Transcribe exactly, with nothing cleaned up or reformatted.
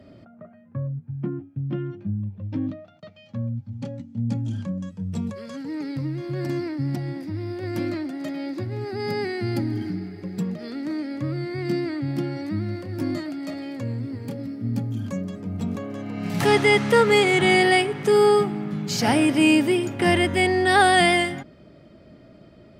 कदे तो मेरे लिए तू शायरी भी कर देना है।